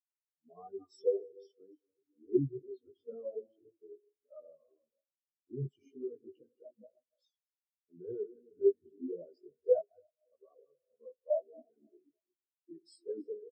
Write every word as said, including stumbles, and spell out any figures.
mind, soul, and strength, and influence ourselves with the, uh, we want to sure we check that box. And there it makes us realize the depth of our, of our problem and the, the extent of it.